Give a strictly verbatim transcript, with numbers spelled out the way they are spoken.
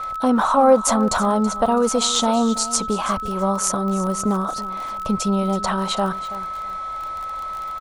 I'm horrid sometimes, but I was ashamed to be happy while Sonia was not, continued Natasha.